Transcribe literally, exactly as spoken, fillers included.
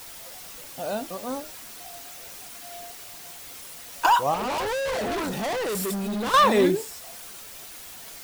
Uh-uh. Uh-uh. Wow. His head. Nice.